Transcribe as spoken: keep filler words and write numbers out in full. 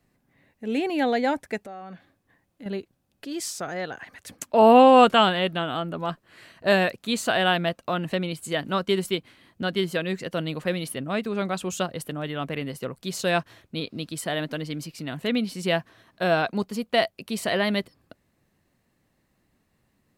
Linjalla jatketaan, eli kissaeläimet. Oo, tää on Ednan antama. Ö, kissaeläimet on feministisiä. No tietysti, no tietysti on yksi, että on niinku feministinen noituus on kasvussa, ja sitten noidilla on perinteisesti ollut kissoja, niin, niin kissaeläimet on esimerkiksi siksi ne on feministisiä. Ö, mutta sitten kissaeläimet